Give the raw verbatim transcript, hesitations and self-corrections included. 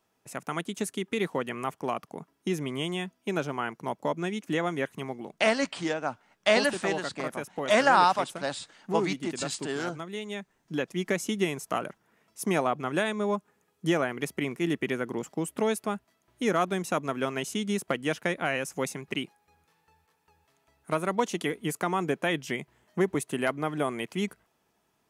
Автоматически переходим на вкладку «Изменения» и нажимаем кнопку «Обновить» в левом верхнем углу. Alle kirker, alle fællesskaber, alle arbejdsplads, hvorvidt det er til stede. Обновление для Twika Cydia Installer. Смело обновляем его, делаем респринг или перезагрузку устройства и радуемся обновленной Cydia с поддержкой эй эс восемь точка три. Разработчики из команды Taiji выпустили обновленный Twik